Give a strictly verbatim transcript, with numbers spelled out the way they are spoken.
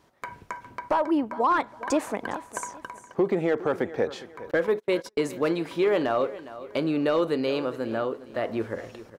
But we want different notes. Who can hear perfect pitch? Perfect pitch is when you hear a note and you know the name of the note that you heard.